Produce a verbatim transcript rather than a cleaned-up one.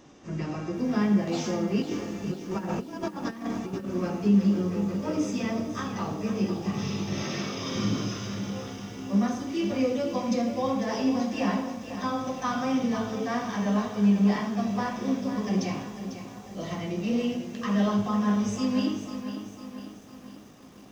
mendapat dukungan dari Polri, Bupati Lamongan, Perguruan Tinggi Ilmu Kepolisian atau P T I K. Memasuki periode Komjen Pol Dai Bahtiar, hal pertama yang dilakukan adalah penyediaan tempat untuk bekerja. Lahan yang dipilih adalah Pamarti Siwi,